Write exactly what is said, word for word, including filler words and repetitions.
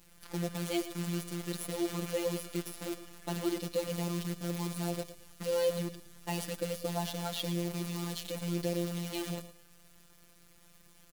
Кому хозяйство двести версий умордел спецу, подводит итоги дорожный промот за год, дела идут, а если колесо вашей машины увидел на очередную дорожную яму?